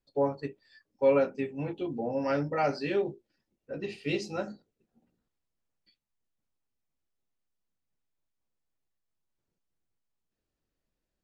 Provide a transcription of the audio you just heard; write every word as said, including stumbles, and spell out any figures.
esporte coletivo muito bom, mas no Brasil é difícil, né?